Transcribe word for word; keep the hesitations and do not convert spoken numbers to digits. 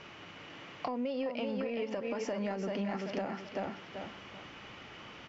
Or make you angry with the person you are looking after.